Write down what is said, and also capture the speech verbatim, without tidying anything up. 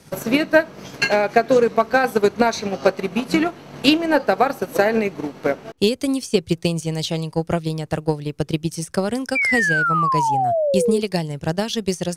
цвета, который показывает нашему потребителю именно товар социальной группы. И это не все претензии начальника управления торговли и потребительского рынка к хозяевам магазина. Из нелегальной продажи без разрешения